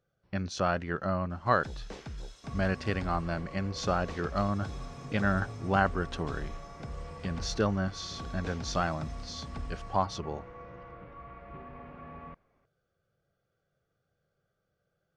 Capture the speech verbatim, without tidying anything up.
inside your own heart, meditating on them inside your own inner laboratory, in stillness and in silence, if possible.